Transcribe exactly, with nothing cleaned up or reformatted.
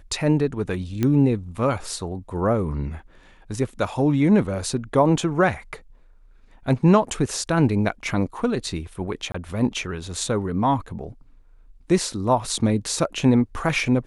tended with a universal groan, as if the whole universe had gone to wreck. And notwithstanding that tranquillity for which adventurers are so remarkable, this loss made such an impression